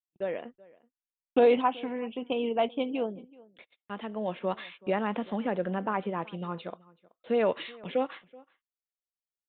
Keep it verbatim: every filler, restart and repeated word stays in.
个人。所以他是不是之前一直在迁就你？然后他跟我说，原来他从小就跟他爸一起打乒乓球，所以我我说